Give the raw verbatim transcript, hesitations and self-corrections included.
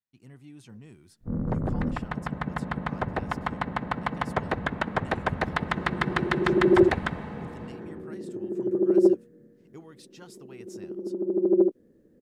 The interviews or news, you call the shots on what's in your podcast queue. And guess what? Now you can call it with the Name Your Price tool from Progressive. It works just the way it sounds.